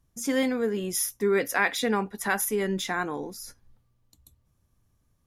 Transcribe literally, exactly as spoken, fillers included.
Insulin release through its action on potassium channels.